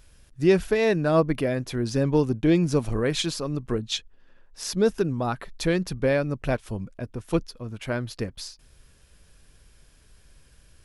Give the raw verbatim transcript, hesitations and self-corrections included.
The affair now began to resemble the doings of Horatius on the bridge. Smith and Mark turned to bay on the platform at the foot of the tram steps.